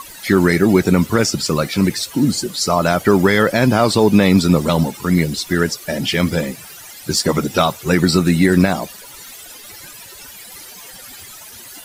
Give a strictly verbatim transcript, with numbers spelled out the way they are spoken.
Curator with an impressive selection of exclusive, sought-after, rare, and household names in the realm of premium spirits and champagne. Discover the top flavors of the year now.